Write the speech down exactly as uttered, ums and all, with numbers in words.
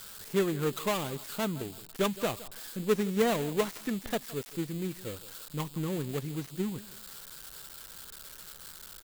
Hearing her cry, trembled, jumped up, and with a yell rushed impetuously to meet her, not knowing what he was doing.